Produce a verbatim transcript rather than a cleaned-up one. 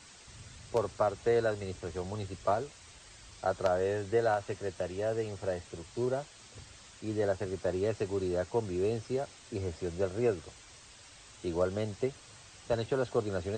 por parte de la administración municipal a través de la Secretaría de Infraestructura y de la Secretaría de Seguridad, Convivencia y Gestión del Riesgo. Igualmente, se han hecho las coordinaciones